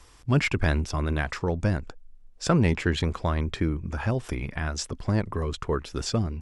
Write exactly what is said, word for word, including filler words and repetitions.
Much depends on the natural bent. Some natures incline to the healthy as the plant grows towards the sun,